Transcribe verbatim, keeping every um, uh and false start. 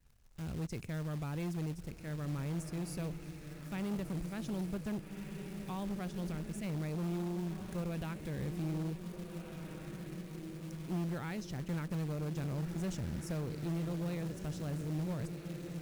Uh, we take care of our bodies. We need to take care of our minds too. So finding different professionals, but then all professionals aren't the same, right? When you go to a doctor, if you need your eyes checked, you're not going to go to a general physician. So you need a lawyer that specializes in divorce.